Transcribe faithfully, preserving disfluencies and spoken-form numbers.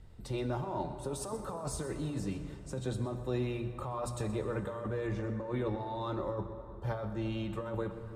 maintain the home. So some costs are easy, such as monthly cost to get rid of garbage or mow your lawn or have the driveway